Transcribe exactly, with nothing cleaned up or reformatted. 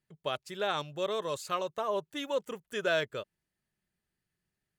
ପାଚିଲା ଆମ୍ବର ରସାଳତା ଅତୀବ ତୃପ୍ତିଦାୟକ।